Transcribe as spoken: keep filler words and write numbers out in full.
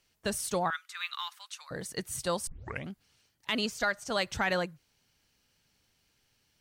the storm doing awful chores. It's still spring. And he starts to like try to like